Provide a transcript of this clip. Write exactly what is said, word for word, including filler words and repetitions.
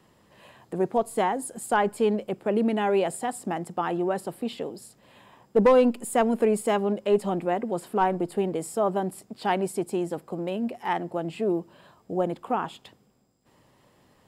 The report says, citing a preliminary assessment by U S officials, the Boeing seven thirty-seven eight hundred was flying between the southern Chinese cities of Kunming and Gwangju when it crashed.